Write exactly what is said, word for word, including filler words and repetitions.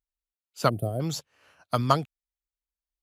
Sometimes a monkey